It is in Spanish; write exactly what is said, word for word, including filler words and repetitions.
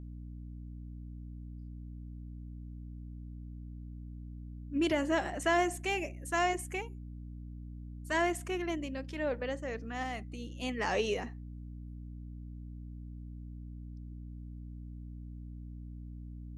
Mira, sa- ¿sabes qué? ¿Sabes qué? ¿Sabes qué, Glendy? No quiero volver a saber nada de ti en la vida.